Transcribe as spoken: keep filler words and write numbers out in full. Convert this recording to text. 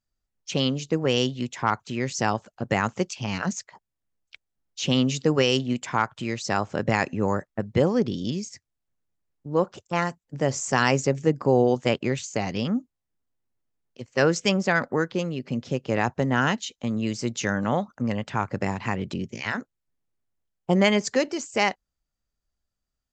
Change the way you talk to yourself about the task. Change the way you talk to yourself about your abilities. Look at the size of the goal that you're setting. If those things aren't working, you can kick it up a notch and use a journal. I'm going to talk about how to do that. And then it's good to set